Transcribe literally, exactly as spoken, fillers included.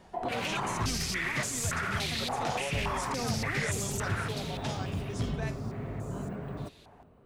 Excuse me, let me let you know the time. Still feeling what's on my mind. Is it back?